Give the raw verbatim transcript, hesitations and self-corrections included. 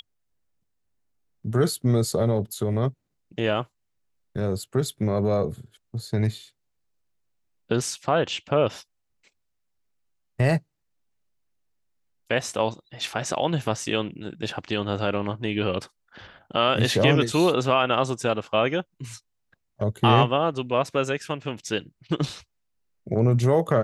Brisbane ist eine Option, ne? Ja, Ja, das ist Brisbane, aber ich weiß ja nicht. ist falsch. Perth. Hä? West aus. Ich weiß auch nicht, was die. un- Ich habe die Unterteilung noch nie gehört. Äh, Ich ich auch gebe zu, nicht. es war eine asoziale Frage, Okay. aber du warst bei sechs von fünfzehn. Ohne Joker.